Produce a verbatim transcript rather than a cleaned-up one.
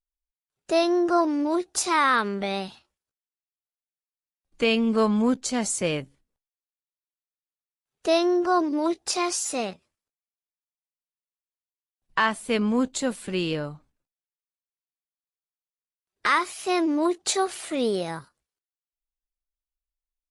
Tengo mucha hambre. Tengo mucha sed. Tengo mucha sed. Hace mucho frío. Hace mucho frío.